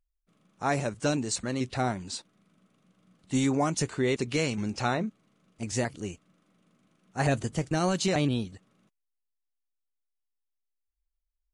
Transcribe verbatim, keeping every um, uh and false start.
I have done this many times. Do you want to create a game in time? Exactly. I have the technology I need.